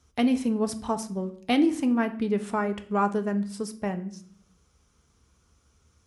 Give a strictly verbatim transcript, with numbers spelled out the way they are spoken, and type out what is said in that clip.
Anything was possible. Anything might be defied rather than suspense.